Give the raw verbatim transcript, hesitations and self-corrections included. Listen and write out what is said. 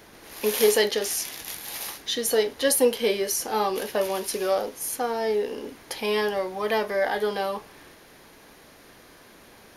in case I just, she's like, just in case, um, if I want to go outside and tan or whatever, I don't know.